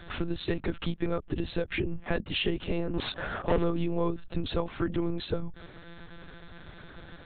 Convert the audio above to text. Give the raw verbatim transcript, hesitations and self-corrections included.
for the sake of keeping up the deception, had to shake hands, although he loathed himself for doing so.